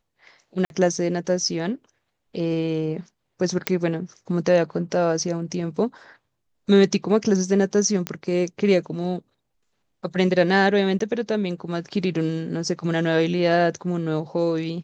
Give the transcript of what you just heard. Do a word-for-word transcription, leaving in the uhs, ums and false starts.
una clase de natación, eh, pues porque, bueno, como te había contado hacía un tiempo, me metí como a clases de natación porque quería como aprender a nadar, obviamente, pero también como adquirir un, no sé, como una nueva habilidad, como un nuevo hobby.